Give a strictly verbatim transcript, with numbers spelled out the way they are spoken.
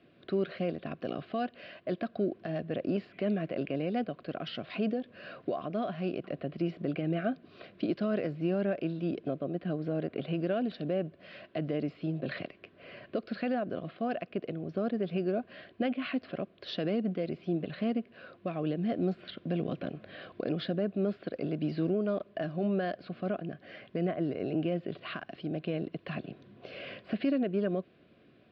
دكتور خالد عبد الغفار التقوا برئيس جامعة الجلالة دكتور أشرف حيدر وأعضاء هيئة التدريس بالجامعة في إطار الزيارة اللي نظمتها وزارة الهجرة لشباب الدارسين بالخارج. دكتور خالد عبد الغفار أكد أن وزارة الهجرة نجحت في ربط شباب الدارسين بالخارج وعلماء مصر بالوطن، وأنه شباب مصر اللي بيزورونا هم سفراءنا لنقل الإنجاز اللي اتحقق في مجال التعليم. سفيرة نبيلة